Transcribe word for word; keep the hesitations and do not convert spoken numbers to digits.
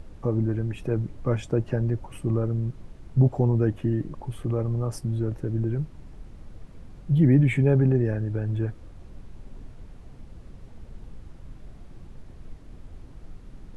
yapabilirim? İşte başta kendi kusurlarım, bu konudaki kusurlarımı nasıl düzeltebilirim gibi düşünebilir yani bence.